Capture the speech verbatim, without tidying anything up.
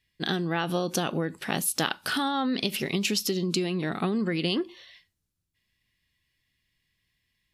unravel dot wordpress dot com if you're interested in doing your own reading.